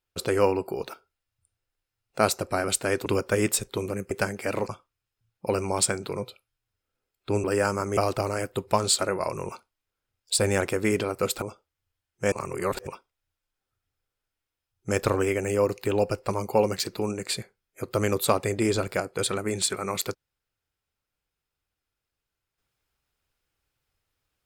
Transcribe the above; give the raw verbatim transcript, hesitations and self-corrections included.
joulukuuta. Tästä päivästä ei tuntu, että itsetuntoni pitään kerrota. Olen masentunut. Tuntuu jäämään Mikaelta on ajettu panssarivaunulla. Sen jälkeen viidellätoistalla meillä New Yorkilla. Metroliikenne jouduttiin lopettamaan kolmeksi tunniksi, jotta minut saatiin dieselkäyttöisellä vinssillä nostettua.